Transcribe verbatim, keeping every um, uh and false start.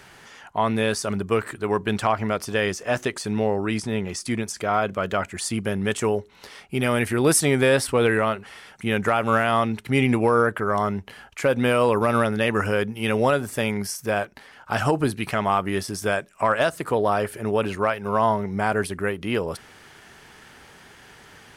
on this. I mean, the book that we've been talking about today is Ethics and Moral Reasoning, A Student's Guide by Doctor C. Ben Mitchell. You know, and if you're listening to this, whether you're on, you know, driving around, commuting to work, or on a treadmill, or running around the neighborhood, you know, one of the things that I hope has become obvious is that our ethical life and what is right and wrong matters a great deal.